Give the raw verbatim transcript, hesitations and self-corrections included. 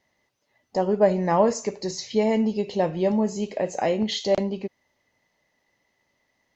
Darüber hinaus gibt es vierhändige Klaviermusik als eigenständige